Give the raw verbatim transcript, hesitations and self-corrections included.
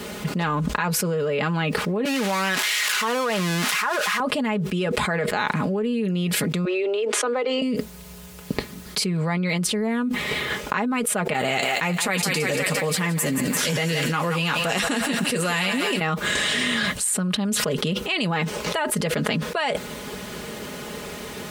No, absolutely. I'm like, what do you want? How do I, how, how can I be a part of that? What do you need for, do you need somebody to run your Instagram? I might suck at it. I've tried to do it a couple of times and it ended up not working out, but because I, you know, sometimes flaky. Anyway, that's a different thing. But